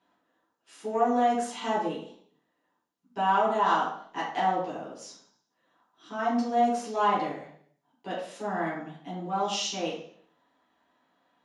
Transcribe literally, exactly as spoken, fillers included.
Forelegs heavy, bowed out at elbows. Hind legs lighter, but firm and well shaped.